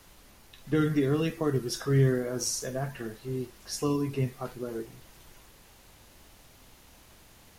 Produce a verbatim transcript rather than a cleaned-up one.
During the early part of his career as an actor he slowly gained popularity.